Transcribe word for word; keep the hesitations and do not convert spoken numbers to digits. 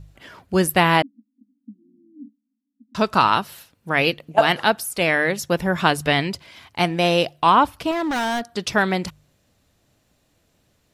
was that hook off, right? Yep. Went upstairs with her husband, and they off camera determined